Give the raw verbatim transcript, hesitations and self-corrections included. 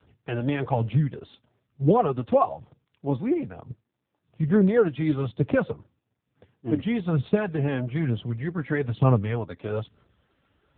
and a man called Judas, one of the twelve, was leading them. He drew near to Jesus to kiss him. But mm. Jesus said to him, Judas, would you betray the Son of Man with a kiss?